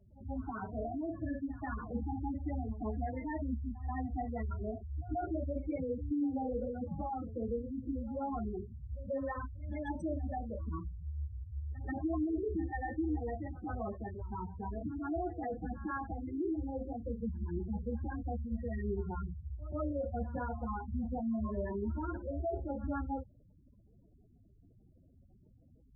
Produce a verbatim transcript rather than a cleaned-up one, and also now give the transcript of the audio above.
Pensate, la nostra città è stata scelta tra le varie città italiane proprio perché è il simbolo dello sport, dell'inclusione, della relazione d'età. La Fiammelina Latina è la terza volta che passa, la prima volta è passata nel millenovecentosessanta, sessantacinque anni fa, poi è passata diciannove anni fa e adesso abbiamo